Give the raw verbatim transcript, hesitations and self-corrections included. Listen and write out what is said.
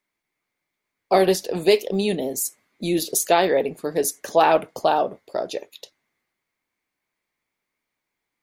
Artist Vic Muniz used skywriting for his "Cloud Cloud" project.